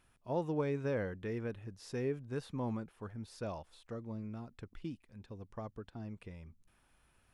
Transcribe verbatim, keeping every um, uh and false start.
All the way there, David had saved this moment for himself, struggling not to peak until the proper time came.